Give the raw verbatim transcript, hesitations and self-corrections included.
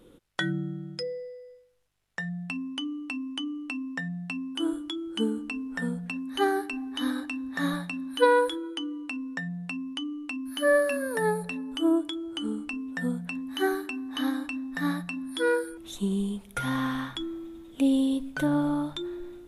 光と